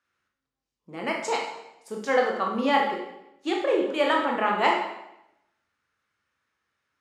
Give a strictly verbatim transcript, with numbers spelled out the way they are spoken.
நினைச்சேன், சுற்றளவு கம்மியா இருக்கு. எப்படி இப்படி எல்லாம் பண்றாங்க?